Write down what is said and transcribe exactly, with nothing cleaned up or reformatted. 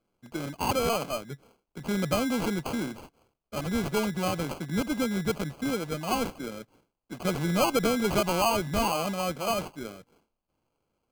an odd between the Bengals and the Chiefs. Um, it is going to have a significantly different feel than last year because we know the Bengals have arrived now, unlike last year.